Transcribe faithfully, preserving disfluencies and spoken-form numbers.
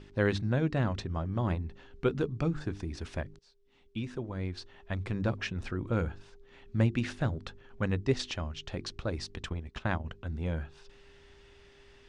There is no doubt in my mind but that both of these effects, ether waves and conduction through Earth, may be felt when a discharge takes place between a cloud and the Earth.